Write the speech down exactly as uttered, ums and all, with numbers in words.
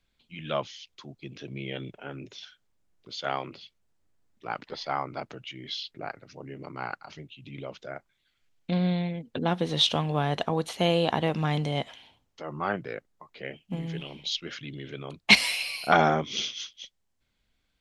you love talking to me and and the sound, like the sound I produce, like the volume I'm at. I think you do love that. Mm, love is a strong word. I would say I don't mind it. Don't mind it. Okay, moving Mm. on, swiftly moving on. Um,